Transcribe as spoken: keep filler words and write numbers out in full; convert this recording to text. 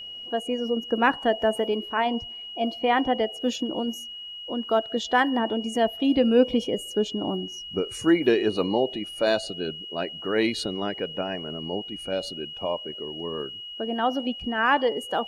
was Jesus uns gemacht hat, dass er den Feind entfernt hat, der zwischen uns und Gott gestanden hat und dieser Friede möglich ist zwischen uns. But Friede is a multifaceted, like grace and like a diamond, a multifaceted topic or word. Aber genauso wie Gnade ist auch